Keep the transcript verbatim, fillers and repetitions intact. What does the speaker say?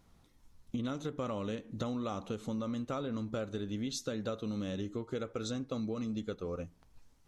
In altre parole, da un lato è fondamentale non perdere di vista il dato numerico che rappresenta un buon indicatore.